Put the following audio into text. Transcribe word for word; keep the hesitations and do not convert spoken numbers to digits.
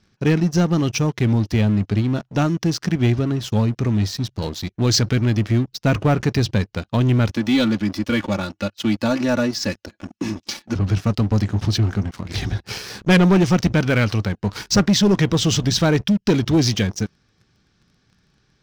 realizzavano ciò che molti anni prima Dante scriveva nei suoi Promessi Sposi. Vuoi saperne di più? Star Quark ti aspetta ogni martedì alle ventitré e quaranta su Italia Rai sette. Devo aver fatto un po' di confusione con i fogli. Beh, non voglio farti perdere altro tempo. Sappi solo che posso soddisfare tutte le tue esigenze.